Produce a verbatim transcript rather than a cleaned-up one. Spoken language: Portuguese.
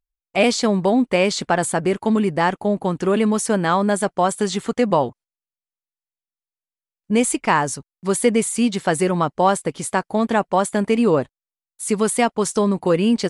Este é um bom teste para saber como lidar com o controle emocional nas apostas de futebol. Nesse caso, você decide fazer uma aposta que está contra a aposta anterior. Se você apostou no Corinthians